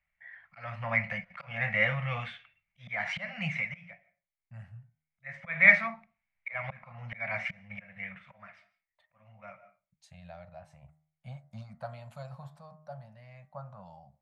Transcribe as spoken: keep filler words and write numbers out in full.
a los noventa y cinco millones de euros y a cien ni se diga. Uh-huh. Después de eso, era muy común llegar a cien millones de euros o más por un jugador. Sí, la verdad, sí. Y, y también fue justo también eh, cuando